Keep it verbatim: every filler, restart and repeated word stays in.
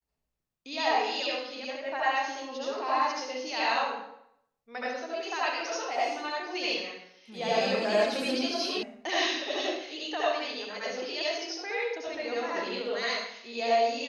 E aí eu queria preparar assim um jantar especial, mas você também sabe que eu sou péssima na cozinha. E aí eu queria te desistir. Então, menina, mas eu queria assim super surpreender o marido, né? E aí